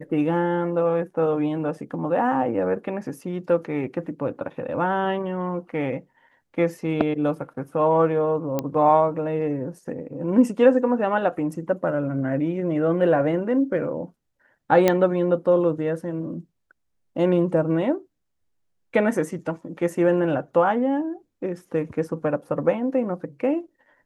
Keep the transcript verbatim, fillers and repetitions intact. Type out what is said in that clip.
investigando, he estado viendo así como de, ay, a ver qué necesito, qué, qué tipo de traje de baño, qué, qué si los accesorios, los gogles, eh, ni siquiera sé cómo se llama la pincita para la nariz, ni dónde la venden, pero ahí ando viendo todos los días en, en internet qué necesito, que si venden la toalla, este, que es súper absorbente y no sé qué.